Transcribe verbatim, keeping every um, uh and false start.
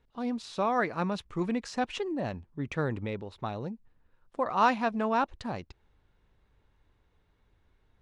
"I am sorry I must prove an exception, then," returned Mabel, smiling, "for I have no appetite."